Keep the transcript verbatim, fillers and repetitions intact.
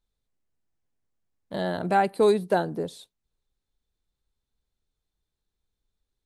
Ee, belki o yüzdendir.